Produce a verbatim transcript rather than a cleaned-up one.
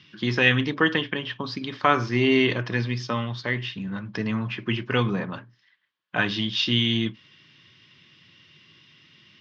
Porque isso aí é muito importante para a gente conseguir fazer a transmissão certinho, né? Não ter nenhum tipo de problema. A gente